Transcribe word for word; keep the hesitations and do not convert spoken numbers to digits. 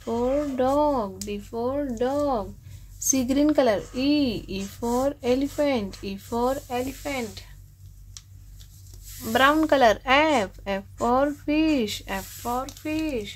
for dog, D for dog. Sea green color. E, E for elephant, E for elephant. Brown color. F, F for fish, F for fish.